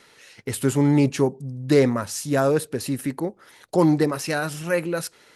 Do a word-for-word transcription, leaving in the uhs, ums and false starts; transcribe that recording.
Esto es un nicho demasiado específico, con demasiadas reglas